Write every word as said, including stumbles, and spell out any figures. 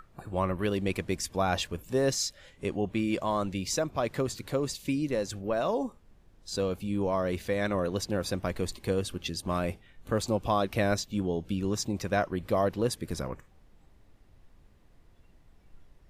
We want to really make a big splash with this. It will be on the Senpai Coast to Coast feed as well. So if you are a fan or a listener of Senpai Coast to Coast, which is my personal podcast, you will be listening to that regardless, because I would